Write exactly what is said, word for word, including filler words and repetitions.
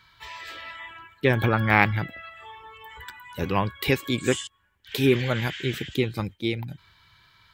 แกนพลังงานครับเดี๋ยวลองเทสอีกสักเกมก่อนครับอีกสักเกมสองเกมครับ